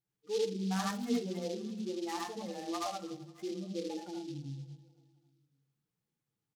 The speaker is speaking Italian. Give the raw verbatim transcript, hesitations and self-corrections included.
Quest'immagine viene ridisegnata nella nuova posizione della famiglia.